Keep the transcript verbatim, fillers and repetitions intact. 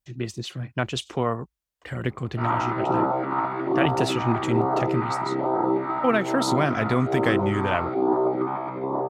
business, right? Not just poor theoretical technology, but like that intersection between tech and business. When I first went, I don't think I knew that I would